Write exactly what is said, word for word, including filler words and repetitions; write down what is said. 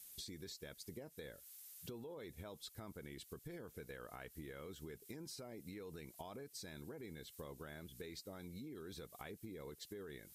See the steps to get there. Deloitte helps companies prepare for their I P Os with insight-yielding audits and readiness programs based on years of I P O experience.